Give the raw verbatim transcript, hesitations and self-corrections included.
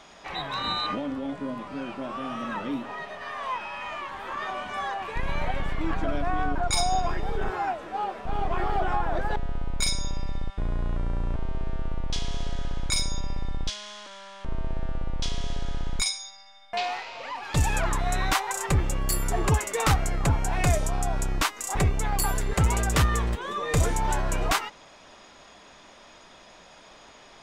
One Walker on the carry, brought down to number eight.